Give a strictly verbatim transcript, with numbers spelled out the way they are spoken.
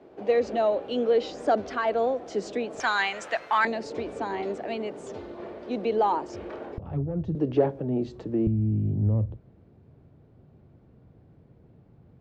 There's no English subtitle to street signs. There are no street signs. I mean, it's, you'd be lost. I wanted the Japanese to be not